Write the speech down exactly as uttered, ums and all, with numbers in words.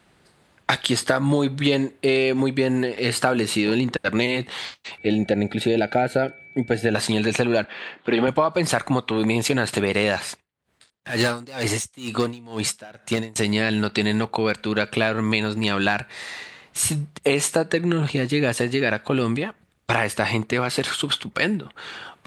Aquí está muy bien, eh, muy bien establecido el internet, el internet inclusive de la casa y pues de la señal del celular. Pero yo me puedo pensar, como tú mencionaste, veredas. Allá donde a veces Tigo ni Movistar tienen señal, no tienen no cobertura, claro, menos ni hablar. Si esta tecnología llegase a llegar a Colombia, para esta gente va a ser estupendo.